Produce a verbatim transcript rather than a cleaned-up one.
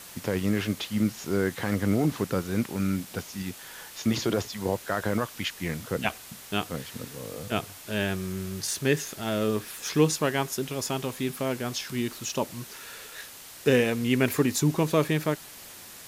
italienischen Teams äh, kein Kanonenfutter sind und dass sie, es ist nicht so, dass die überhaupt gar kein Rugby spielen können. Ja, ja. So, äh, ja. Ähm, Smith, äh, Schluss war ganz interessant auf jeden Fall, ganz schwierig zu stoppen. Ähm, jemand für die Zukunft auf jeden Fall.